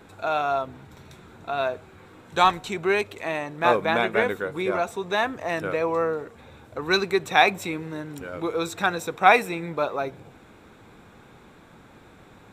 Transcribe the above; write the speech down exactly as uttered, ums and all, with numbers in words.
um, uh, Dom Kubrick and Matt oh, Vandegrift. We yeah. wrestled them, and yeah. they were a really good tag team, and yeah. it was kind of surprising, but like